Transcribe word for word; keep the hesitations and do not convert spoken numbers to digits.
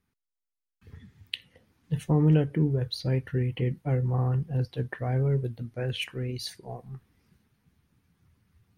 The Formula Two website rated Arman as the driver with the best race form.